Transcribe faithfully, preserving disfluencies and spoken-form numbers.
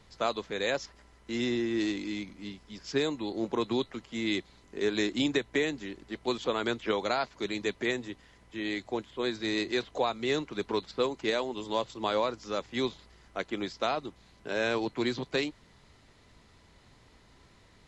o Estado oferece, e, e, e sendo um produto que ele independe de posicionamento geográfico, ele independe de condições de escoamento de produção, que é um dos nossos maiores desafios aqui no Estado, é, o turismo tem